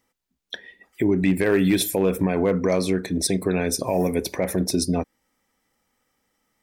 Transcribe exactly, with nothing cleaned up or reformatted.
It would be very useful if my web browser could synchronize all of its preferences not